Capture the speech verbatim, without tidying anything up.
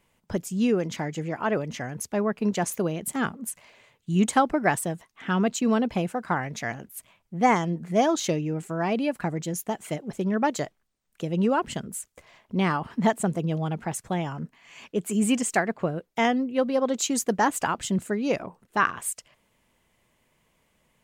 puts you in charge of your auto insurance by working just the way it sounds. You tell Progressive how much you want to pay for car insurance. Then they'll show you a variety of coverages that fit within your budget, giving you options. Now, that's something you'll want to press play on. It's easy to start a quote, and you'll be able to choose the best option for you fast.